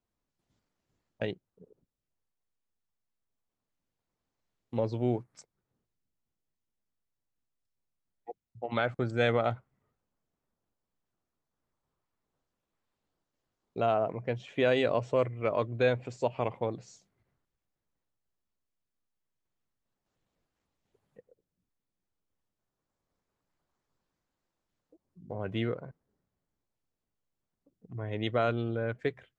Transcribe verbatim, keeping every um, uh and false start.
أي. مظبوط. هم عرفوا ازاي بقى؟ لا لا، ما كانش في اي اثار اقدام في الصحراء خالص. ما هو دي بقى ما هي دي بقى الفكرة.